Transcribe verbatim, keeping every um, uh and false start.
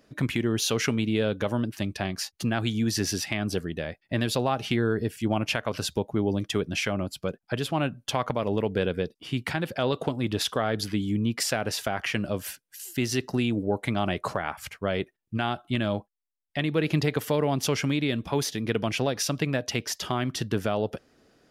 computers, social media, government think tanks, to now he uses his hands every day. And there's a lot here. If you want to check out this book, we will link to it in the show notes. But I just want to talk about a little bit of it. He kind of eloquently describes the unique satisfaction of physically working on a craft, right? Not, you know, anybody can take a photo on social media and post it and get a bunch of likes. Something that takes time to develop